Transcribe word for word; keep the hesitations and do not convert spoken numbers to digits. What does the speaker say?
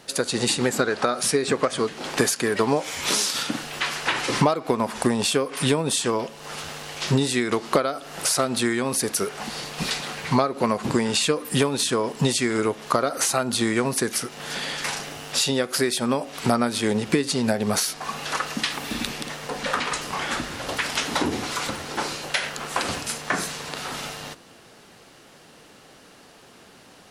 私たちに示された聖書箇所ですけれども、マルコの福音書よん章にじゅうろくからさんじゅうよん節、マルコの福音書よん章にじゅうろくからさんじゅうよん節、新約聖書のななじゅうにページになります。